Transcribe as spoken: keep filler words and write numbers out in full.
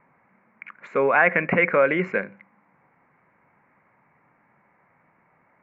So I can take a listen.